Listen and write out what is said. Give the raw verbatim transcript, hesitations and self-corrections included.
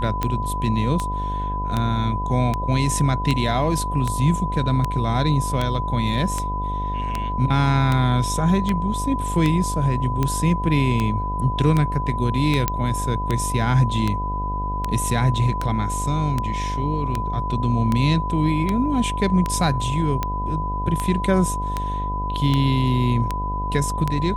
temperatura dos pneus, uh, com, com esse material exclusivo que é da McLaren e só ela conhece. Mas a Red Bull sempre foi isso, a Red Bull sempre entrou na categoria com, essa, com esse ar de esse ar de reclamação, de choro a todo momento, e eu não acho que é muito sadio. Eu, eu prefiro que as que, que a escuderia